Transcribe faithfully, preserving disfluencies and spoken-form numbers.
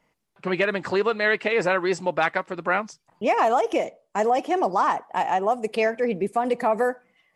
Can we get him in Cleveland, Mary Kay? Is that a reasonable backup for the Browns? Yeah, I like it. I like him a lot. I, I love the character. He'd be fun to cover.